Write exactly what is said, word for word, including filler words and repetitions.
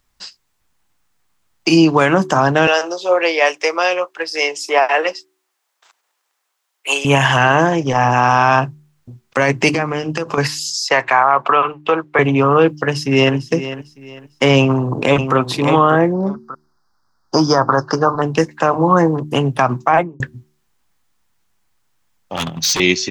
Y bueno, estaban hablando sobre ya el tema de los presidenciales. Y ajá, ya prácticamente pues se acaba pronto el periodo del presidente en el próximo año. Y ya prácticamente estamos en, en campaña. Ah, sí, sí.